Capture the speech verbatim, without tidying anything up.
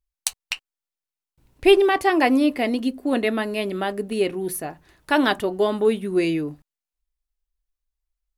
Piny ma Tanganyika nigi kuonde mang'eny mag dhie rusa ka ng'ato gombo yueyo.